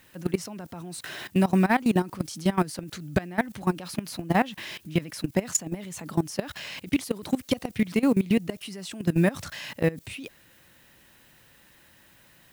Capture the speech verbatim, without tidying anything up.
Adolescent d'apparence normale, il a un quotidien euh, somme toute banal pour un garçon de son âge. Il vit avec son père, sa mère et sa grande sœur. Et puis il se retrouve catapulté au milieu d'accusations de meurtre, euh, puis